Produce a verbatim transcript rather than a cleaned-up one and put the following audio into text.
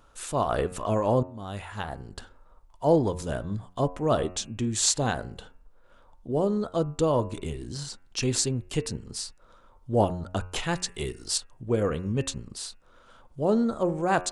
Five are on my hand. All of them upright do stand. One a dog is, chasing kittens. One a cat is, wearing mittens. One a rat